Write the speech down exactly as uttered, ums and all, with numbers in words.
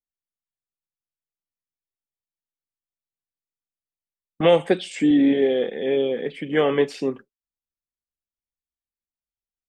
Moi, en fait, je suis euh, étudiant en médecine.